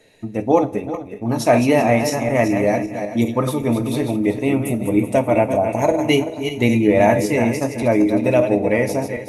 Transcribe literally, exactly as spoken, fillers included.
deporte, una salida a esa realidad. Y es por eso que muchos se convierten en futbolistas para tratar de, de liberarse de esa esclavitud de la pobreza